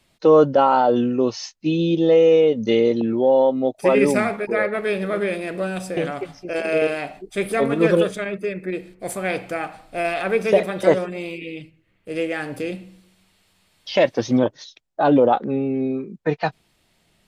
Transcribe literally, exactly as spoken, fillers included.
dallo stile dell'uomo Sì, salve, dai, qualunque. va bene, va bene, Sì, sì, buonasera. sì, sì, Eh, ho cerchiamo di voluto... accorciare i tempi, ho fretta. Eh, avete dei Cer- cer- pantaloni eleganti? certo, signore. Allora, mh, per capire.